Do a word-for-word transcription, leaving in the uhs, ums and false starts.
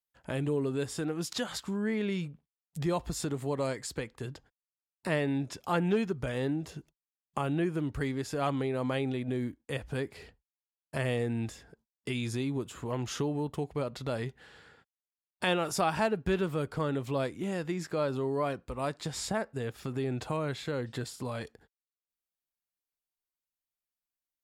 and all of this, and it was just really the opposite of what I expected. And I knew the band, I knew them previously. I mean, I mainly knew Epic and Easy, which I'm sure we'll talk about today. And so I had a bit of a kind of like, yeah, these guys are all right, but I just sat there for the entire show just like,